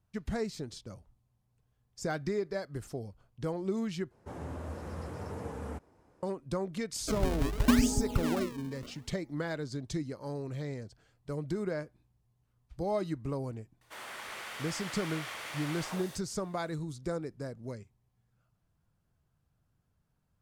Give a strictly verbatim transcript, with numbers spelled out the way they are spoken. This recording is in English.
your patience, though. See, I did that before. Don't lose your... Don't, don't get so sick of waiting that you take matters into your own hands. Don't do that. Boy, you're blowing it. Listen to me. You're listening to somebody who's done it that way.